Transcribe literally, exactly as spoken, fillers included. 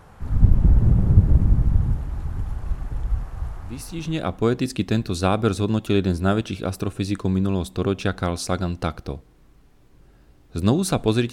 Výstižne a poeticky tento záber zhodnotil jeden z najväčších astrofyzikov minulého storočia Carl Sagan takto. Znovu sa pozrite